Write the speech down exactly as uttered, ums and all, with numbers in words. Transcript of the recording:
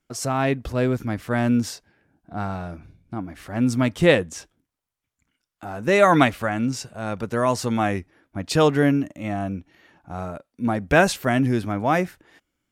outside, play with my friends. Uh, not my friends, my kids. Uh, they are my friends, uh, but they're also my, my children, and uh, my best friend, who is my wife.